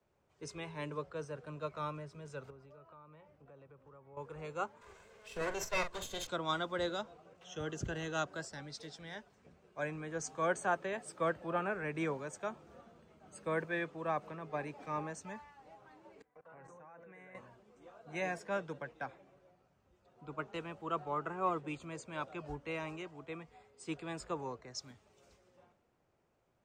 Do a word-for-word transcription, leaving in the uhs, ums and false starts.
इसमें हैंडवर्क का जरकन का काम है, इसमें जरदोजी का काम है, गले पे पूरा वर्क रहेगा। शर्ट इसका आपको स्टिच करवाना पड़ेगा। शर्ट इसका रहेगा आपका सेमी स्टिच में है। और इनमें जो स्कर्ट्स आते हैं, स्कर्ट पूरा ना रेडी होगा इसका। स्कर्ट पे भी पूरा आपका ना बारीक काम है इसमें। और साथ में ये है इसका दुपट्टा। दुपट्टे में पूरा बॉर्डर है और बीच में इसमें आपके बूटे आएंगे। बूटे में सीक्वेंस का वर्क है इसमें।